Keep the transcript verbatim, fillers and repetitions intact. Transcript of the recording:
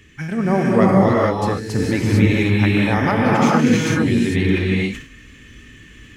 I don't know who I want to, to make the media impact right now. I'm not really sure who the media